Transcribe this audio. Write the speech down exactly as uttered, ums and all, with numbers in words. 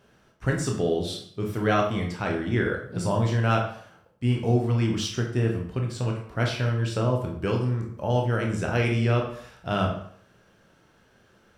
principles throughout the entire year. As long as you're not being overly restrictive and putting so much pressure on yourself and building all of your anxiety up. Um,